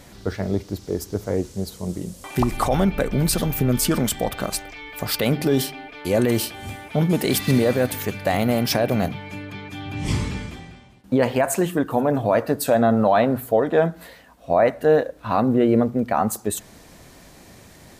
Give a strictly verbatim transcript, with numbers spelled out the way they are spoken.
wahrscheinlich das beste Verhältnis von Wien. Willkommen bei unserem Finanzierungspodcast. Verständlich, ehrlich und mit echtem Mehrwert für deine Entscheidungen. Ja, herzlich willkommen heute zu einer neuen Folge. Heute haben wir jemanden ganz besonders.